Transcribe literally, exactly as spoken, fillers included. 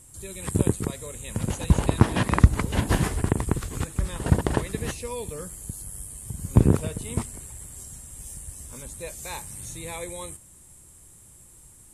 Still going to touch if I go to him. Let's say he's standing like this. I'm going to come out the point of his shoulder. I'm going to touch him. I'm going to step back. See how he wants.